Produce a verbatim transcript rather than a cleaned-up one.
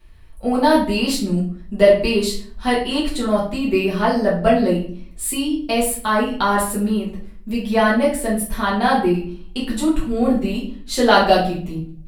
ਉਨ੍ਹਾਂ ਦੇਸ਼ ਨੂੰ ਦਰਪੇਸ਼ ਹਰੇਕ ਚੁਣੌਤੀ ਦੇ ਹੱਲ ਲੱਭਣ ਲਈ ਸੀਐੱਸਆਈਆਰ ਸਮੇਤ ਵਿਗਿਆਨਕ ਸੰਸਥਾਨਾਂ ਦੇ ਇਕਜੁੱਟ ਹੋਣ ਦੀ ਸ਼ਲਾਘਾ ਕੀਤੀ।